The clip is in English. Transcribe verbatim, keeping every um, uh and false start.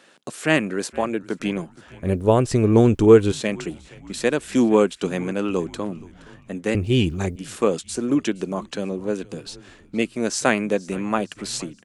A friend, responded Peppino, and advancing alone towards the sentry, he said a few words to him in a low tone. And then he, like the first, saluted the nocturnal visitors, making a sign that they might proceed.